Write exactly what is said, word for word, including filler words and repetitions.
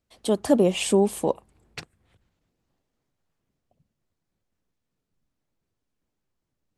就特别舒服。